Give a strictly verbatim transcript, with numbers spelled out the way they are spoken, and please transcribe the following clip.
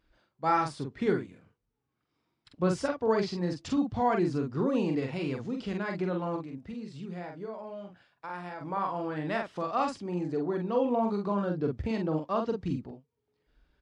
by a superior. But separation is two parties agreeing that, hey, if we cannot get along in peace, you have your own, I have my own. And that for us means that we're no longer going to depend on other people